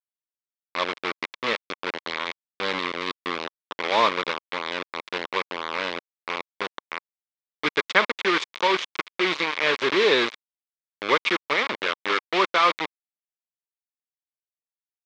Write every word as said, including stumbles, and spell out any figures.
Obviously, we can't do anything like when you go on with everything and working around. With the temperatures close to freezing as it is, what's your plan, Jeff? You're at four thousand